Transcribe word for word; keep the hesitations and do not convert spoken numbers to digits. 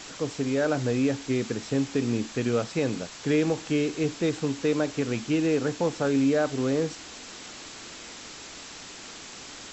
consideradas las medidas que presente el Ministerio de Hacienda. Creemos que este es un tema que requiere responsabilidad, prudencia